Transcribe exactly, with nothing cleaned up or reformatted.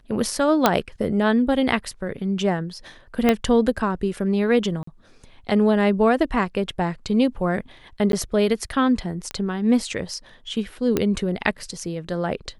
It was so alike that none but an expert in gems could have told the copy from the original, and when I bore the package back to Newport and displayed its contents to my mistress, she flew into an ecstasy of delight.